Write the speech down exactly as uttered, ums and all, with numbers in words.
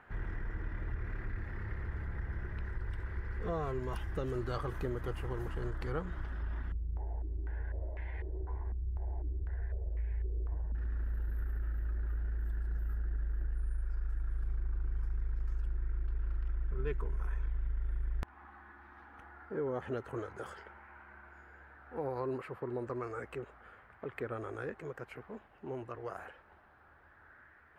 آه المحطة من داخل كما كتشوفوا المشاهدين الكرام. خليكم معايا. ايوا حنا دخلنا داخل. او نشوفوا المنظر من هنا كيما الكيران هنايا كما كتشوفوا منظر واعر.